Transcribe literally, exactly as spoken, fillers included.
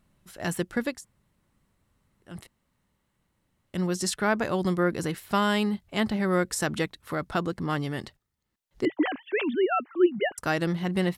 as the perfect and was described by Oldenburg as a fine, anti-heroic subject for a public monument. This strangely obsolete desk item had been a